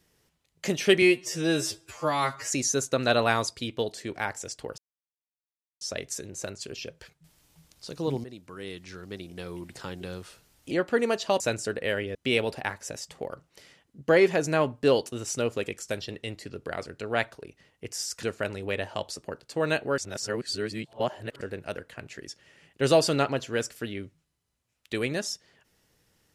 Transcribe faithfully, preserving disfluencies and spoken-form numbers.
contribute to this proxy system that allows people to access Tor sites and censorship. It's like a little mini bridge or a mini node, kind of. You're pretty much help censored area be able to access Tor. Brave has now built the Snowflake extension into the browser directly. It's a friendly way to help support the Tor networks and in other countries. There's also not much risk for you doing this.